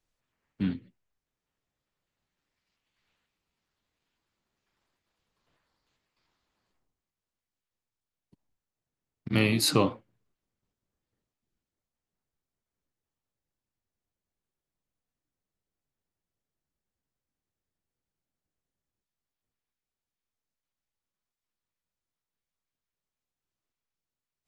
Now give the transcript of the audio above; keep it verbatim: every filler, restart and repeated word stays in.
嗯没错。